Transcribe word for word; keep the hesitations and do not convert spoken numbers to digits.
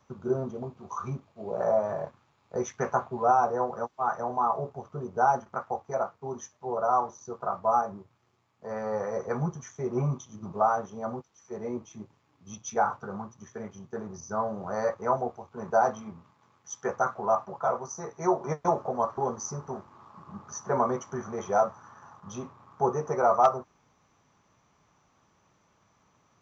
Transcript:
grande, é muito rico, é, é espetacular, é, é, uma, é uma oportunidade para qualquer ator explorar o seu trabalho. É, é muito diferente de dublagem, é muito diferente de teatro, é muito diferente de televisão, é, é uma oportunidade espetacular. Pô, cara, você, eu, eu, como ator, me sinto extremamente privilegiado de poder ter gravado